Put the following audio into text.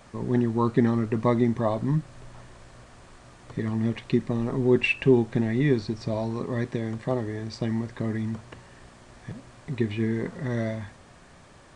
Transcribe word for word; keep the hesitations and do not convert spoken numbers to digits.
But when you're working on a debugging problem, you don't have to keep on which tool can I use. It's all right there in front of you. Same with coding. It gives you uh,